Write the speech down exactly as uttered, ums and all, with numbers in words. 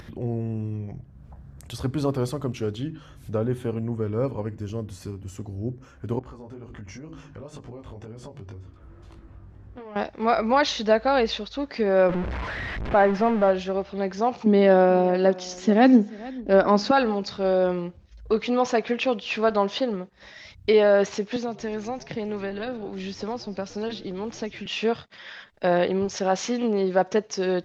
On... Ce serait plus intéressant, comme tu as dit, d'aller faire une nouvelle œuvre avec des gens de ce, de ce groupe et de représenter leur culture. Et là, ça pourrait être intéressant peut-être. Ouais, moi, moi je suis d'accord et surtout que, euh, par exemple, bah, je vais reprendre l'exemple, mais euh, la petite sirène, euh, en soi, elle montre euh, aucunement sa culture, tu vois, dans le film. Et euh, c'est plus intéressant de créer une nouvelle œuvre où justement son personnage, il montre sa culture, euh, il montre ses racines et il va peut-être euh,